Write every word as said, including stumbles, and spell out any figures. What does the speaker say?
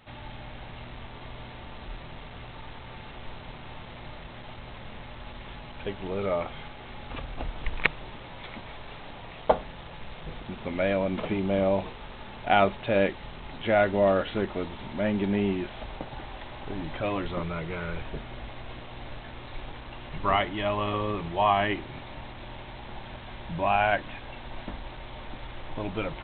Take the lid off. This is the male and female Aztec Jaguar cichlids, manganese. Look at the colors on that guy. Bright yellow and white, black, a little bit of